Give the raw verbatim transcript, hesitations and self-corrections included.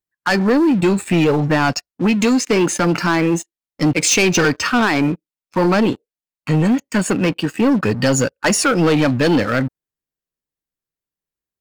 I really do feel that we do things sometimes and exchange our time for money. And then it doesn't make you feel good, does it? I certainly have been there. I've